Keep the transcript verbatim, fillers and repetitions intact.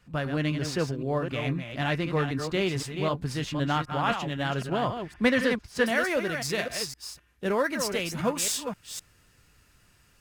by winning the Civil War game, and I think Oregon State is well positioned to knock Washington out as well. I mean, there's a scenario that exists that Oregon State hosts